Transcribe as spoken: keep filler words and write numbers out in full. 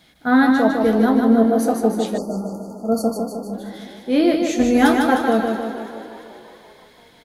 Ancha olib kelgan, buni rosa qo'shishadi. Rosa qo'shadi. E, shuni ham hatto